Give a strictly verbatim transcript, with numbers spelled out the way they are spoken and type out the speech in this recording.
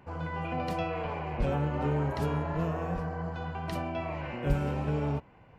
End of the night. End of